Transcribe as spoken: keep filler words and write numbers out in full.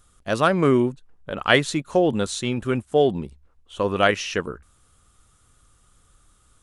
As I moved, an icy coldness seemed to enfold me, so that I shivered.